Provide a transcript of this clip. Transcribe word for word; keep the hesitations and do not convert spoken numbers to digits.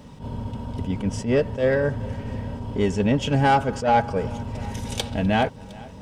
If you can see it, there is an inch and a half exactly, and that